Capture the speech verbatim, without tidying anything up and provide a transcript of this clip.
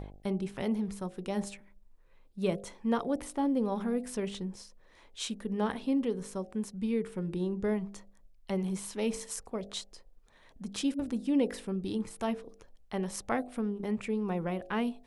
and defend himself against her. Yet, notwithstanding all her exertions, she could not hinder the Sultan's beard from being burnt, and his face scorched, the chief of the eunuchs from being stifled, and a spark from entering my right eye,